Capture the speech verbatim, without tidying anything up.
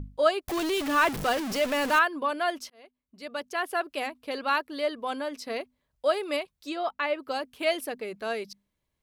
ओहि कुली घाट पर जे मैदान बनल छै जे बच्चासबकेँ खेलबाक लेल बनल छै ओहिमे कियो आबि कऽ खेल सकैत अछि।